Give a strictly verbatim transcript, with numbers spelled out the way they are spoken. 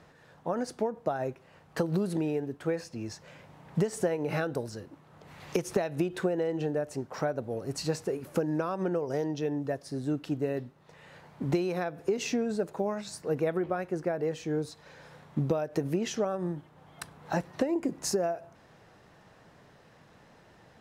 On a sport bike, to lose me in the twisties, this thing handles it. It's that V-twin engine that's incredible. It's just a phenomenal engine that Suzuki did. They have issues, of course, like every bike has got issues, but the V-SRAM, I think it's, uh,